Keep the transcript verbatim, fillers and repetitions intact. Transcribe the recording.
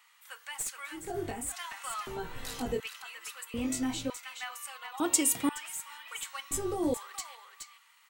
For Best Album. Other big news was the International Female Solo Artist Prize, which went to Lorde.